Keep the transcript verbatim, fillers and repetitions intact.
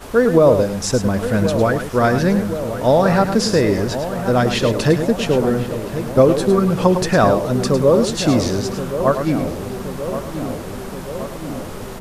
Very well then, said my friend's wife, rising. All I have to say is that I shall take the children, go to an hotel until those cheeses are eaten.